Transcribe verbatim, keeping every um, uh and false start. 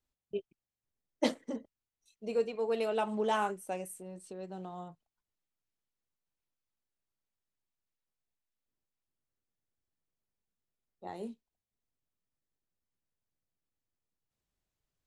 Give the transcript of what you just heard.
Sì. Dico tipo quelli con l'ambulanza che si, si vedono. Ok?